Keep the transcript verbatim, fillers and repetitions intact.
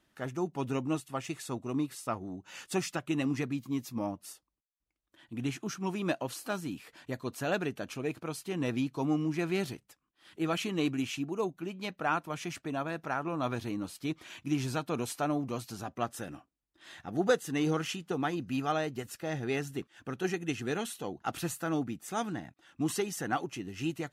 každou podrobnost vašich soukromých vztahů, což taky nemůže být nic moc. Když už mluvíme o vztazích, jako celebrita člověk prostě neví, komu může věřit. I vaši nejbližší budou klidně prát vaše špinavé prádlo na veřejnosti, když za to dostanou dost zaplaceno. A vůbec nejhorší to mají bývalé dětské hvězdy, protože když vyrostou a přestanou být slavné, musí se naučit žít jako